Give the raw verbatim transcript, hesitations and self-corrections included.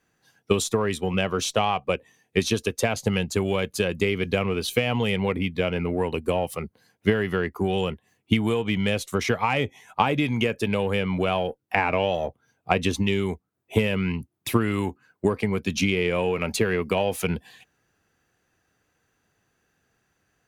those stories will never stop. But it's just a testament to what uh, David done with his family and what he'd done in the world of golf, and very, very cool. And he will be missed for sure. I, I didn't get to know him well at all. I just knew him through working with the G A O and Ontario Golf, and